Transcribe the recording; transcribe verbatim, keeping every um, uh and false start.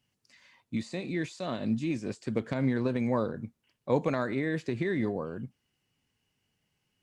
You sent your son, Jesus, to become your living word. Open our ears to hear your word.